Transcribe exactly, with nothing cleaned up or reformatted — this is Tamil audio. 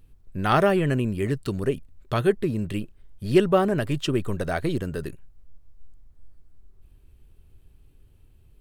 நாராயணனின் எழுத்துமுறை பகட்டு இன்றி இயல்பான நகைச்சுவை கொண்டதாக இருந்தது.